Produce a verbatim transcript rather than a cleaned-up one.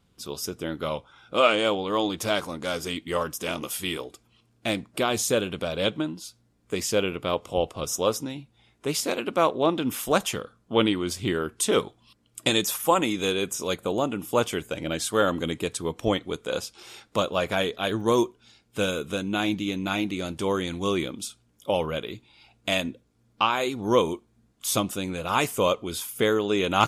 So we'll sit there and go, oh, yeah, well, they're only tackling guys eight yards down the field. And guys said it about Edmonds. They said it about Paul Posluszny. They said it about London Fletcher when he was here, too. And it's funny that it's like the London Fletcher thing, and I swear I'm going to get to a point with this. But like I, I wrote the, the ninety and ninety on Dorian Williams already. And I wrote something that I thought was fairly innocuous